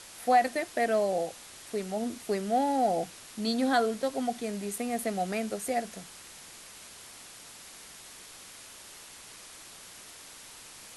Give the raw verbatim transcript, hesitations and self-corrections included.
fuerte, pero fuimos, fuimos niños adultos como quien dice en ese momento, ¿cierto?